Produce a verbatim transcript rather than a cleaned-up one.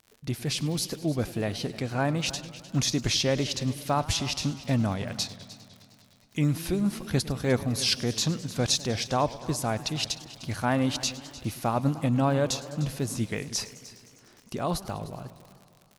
die verschmutzte Oberfläche gereinigt und die beschädigten Farbschichten erneuert. In fünf Restaurierungsschritten wird der Staub beseitigt, gereinigt, die Farben erneuert und versiegelt. Die Ausdauer